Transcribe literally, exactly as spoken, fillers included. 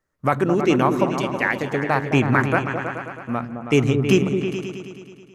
Và cái núi tiền nó không chỉ trả cho chúng ta tiền mặt đó, mà tiền hiện kim.